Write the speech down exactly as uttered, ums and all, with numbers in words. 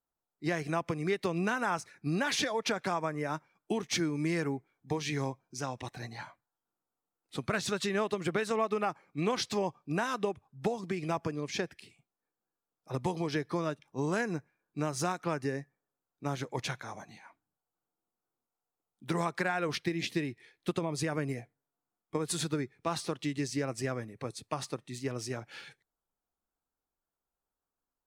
ja ich naplním. Je to na nás. Naše očakávania určujú mieru Božího zaopatrenia. Som presvedčený o tom, že bez ohľadu na množstvo nádob Boh by ich naplnil všetky. Ale Boh môže konať len na základe nášho očakávania. druhá. Kráľov štyri štyri. Toto mám zjavenie. Povedz susedovi, pastor ti ide zdieľať zjavenie. Povedz, pastor ti zdieľa zjavenie.